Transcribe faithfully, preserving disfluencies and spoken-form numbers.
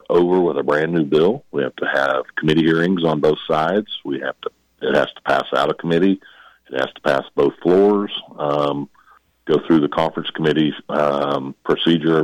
over with a brand new bill. We have to have committee hearings on both sides. We have to, it has to pass out of committee. It has to pass both floors, um, go through the conference committee um, procedure